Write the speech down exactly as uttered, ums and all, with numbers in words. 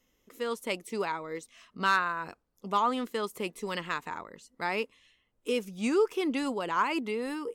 fills take two hours. My volume fills take two and a half hours, right? If you can do what I do